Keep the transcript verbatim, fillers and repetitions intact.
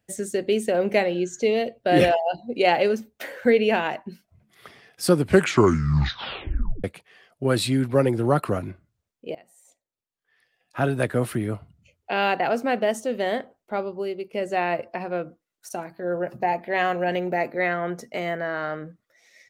Mississippi, so I'm kind of used to it. But yeah. Uh, yeah, it was pretty hot. So the picture I used was you running the ruck run. Yes. How did that go for you? Uh, that was my best event, probably because I, I have a soccer background, running background, and um,